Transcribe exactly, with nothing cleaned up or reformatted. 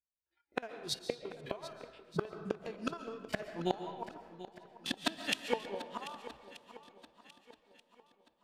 It was, it was dark, but, but they looked at the wall.